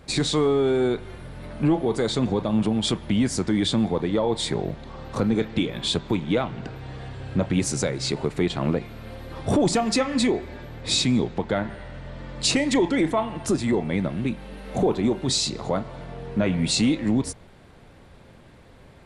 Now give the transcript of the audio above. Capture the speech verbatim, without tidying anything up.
其实，如果在生活当中是彼此对于生活的要求和那个点是不一样的，那彼此在一起会非常累，互相将就，心有不甘，迁就对方自己又没能力，或者又不喜欢，那与其如此。